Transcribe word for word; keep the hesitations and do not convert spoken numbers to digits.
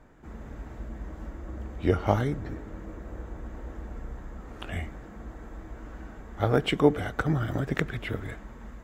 You're hiding. Hey, I'll let you go back. Come on, I want to take a picture of you.